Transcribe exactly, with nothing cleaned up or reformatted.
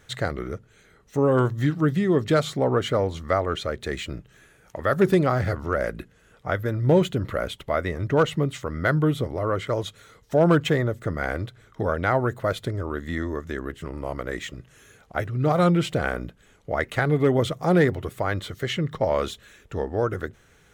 Canada, for a review of Jess La Rochelle's Valor Citation. Of everything I have read, I've been most impressed by the endorsements from members of La Rochelle's former chain of command who are now requesting a review of the original nomination. I do not understand why Canada was unable to find sufficient cause to award a